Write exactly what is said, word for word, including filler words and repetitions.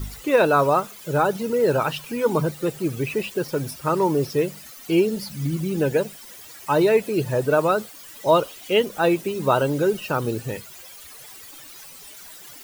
इसके अलावा राज्य में राष्ट्रीय महत्व की विशिष्ट संस्थानों में से एम्स बीबी नगर, आईआईटी हैदराबाद और एनआईटी वारंगल शामिल हैं।